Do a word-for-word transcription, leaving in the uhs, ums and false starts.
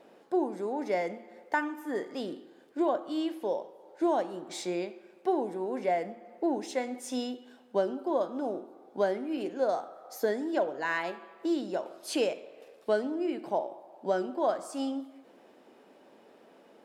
不如人，当自砺。若衣服，若饮食，不如人，勿生戚。闻过怒，闻欲乐，损有来，益有却。闻欲恐，闻过心。